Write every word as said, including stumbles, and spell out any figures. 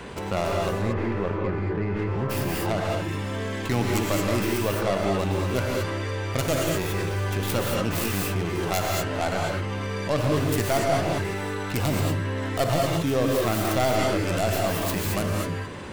परमेश्वर के प्रेम को सीधा है, क्योंकि परमेश्वर का वो अनुग्रह प्रकट है जो सब मनुष्यों के उद्धार का कारण है और हमें चेताता है कि हम अभक्ति और संसार की अभिलाषाओं से मन